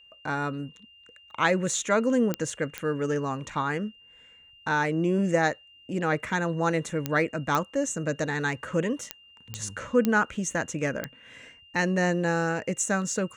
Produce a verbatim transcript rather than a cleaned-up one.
Um, I was struggling with the script for a really long time. I knew that, you know, I kind of wanted to write about this, and but then and I couldn't, just mm. could not piece that together. And then uh, it sounds so